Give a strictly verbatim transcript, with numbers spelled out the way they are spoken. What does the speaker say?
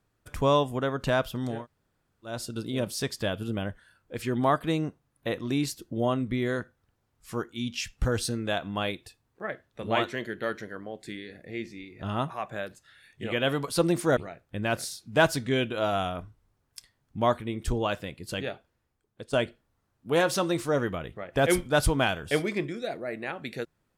twelve, whatever taps or more. Yeah. Less, it doesn't, you have six taps. It doesn't matter. If you're marketing at least one beer for each person that might... Right. The want, light drinker, dark drinker, multi, hazy, uh-huh. hop heads. You, you know. Get everybody, something for everyone. Right. And that's right. that's a good uh, marketing tool, I think. It's like... Yeah. It's like... We have something for everybody. Right. That's and, that's what matters. And we can do that right now because